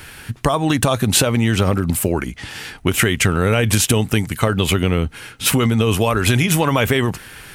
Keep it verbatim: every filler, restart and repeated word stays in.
Probably talking seven years, one hundred forty with Trey Turner. And I just don't think the Cardinals are going to swim in those waters. And he's one of my favorite